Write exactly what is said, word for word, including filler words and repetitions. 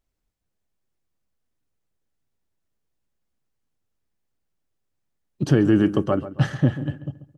Sí, sí, sí, total.